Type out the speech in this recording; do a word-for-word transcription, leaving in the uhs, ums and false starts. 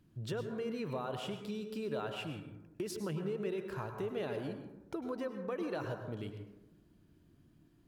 जब मेरी वार्षिकी की राशि इस महीने मेरे खाते में आई तो मुझे बड़ी राहत मिली।